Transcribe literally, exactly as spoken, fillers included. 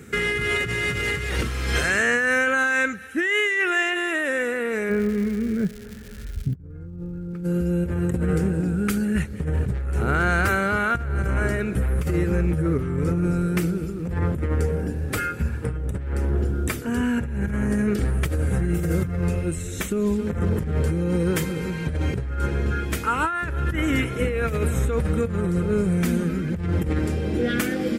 And I'm feeling good. I'm feeling good. I'm feeling so good. I feel so good.